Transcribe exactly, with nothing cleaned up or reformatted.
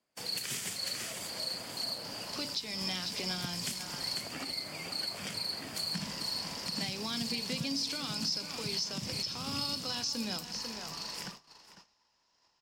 Put your napkin on. Now you want to be big and strong, so pour yourself a tall glass of milk.